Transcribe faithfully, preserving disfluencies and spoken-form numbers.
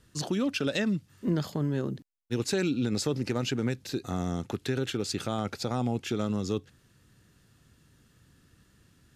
הזכויות שלהם. נכון מאוד. אני רוצה לנסות, מכיוון שבאמת הכותרת של השיחה הקצרה מאוד שלנו הזאת,